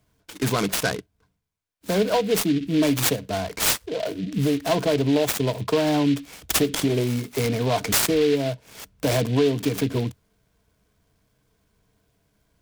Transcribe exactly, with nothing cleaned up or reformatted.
Islamic State? So it obviously major setbacks. The Al-Qaeda lost a lot of ground, particularly in Iraq and Syria. They had real difficulty